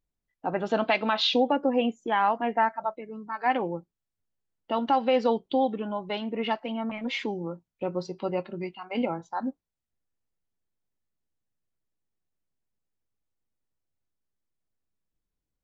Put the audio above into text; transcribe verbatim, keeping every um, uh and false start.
Talvez você não pegue uma chuva torrencial, mas vai acabar pegando uma garoa. Então, talvez outubro, novembro já tenha menos chuva, para você poder aproveitar melhor, sabe?